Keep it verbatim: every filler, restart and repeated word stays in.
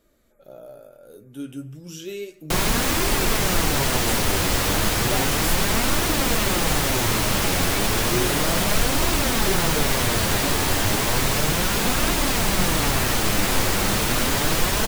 euh, de, de bouger ou...